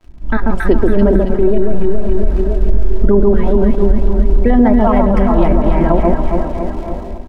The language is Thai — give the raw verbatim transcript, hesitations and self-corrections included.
อ่านหนังสือพิมพ์มันเรียกรู้ไหมเรื่องนั้นกลายเป็นข่าวใหญ่แล้ว